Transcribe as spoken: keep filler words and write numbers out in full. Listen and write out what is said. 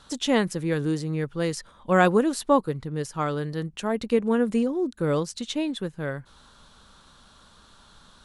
The chance of your losing your place, or I would have spoken to Miss Harland and tried to get one of the old girls to change with her.